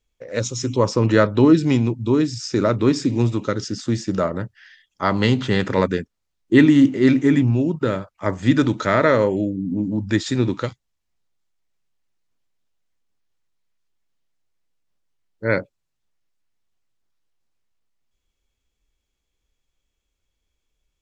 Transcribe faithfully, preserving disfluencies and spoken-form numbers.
essa situação de a dois minutos, dois, sei lá, dois segundos do cara se suicidar, né? A mente entra lá dentro. Ele, ele, ele muda a vida do cara, o, o o destino do cara. É,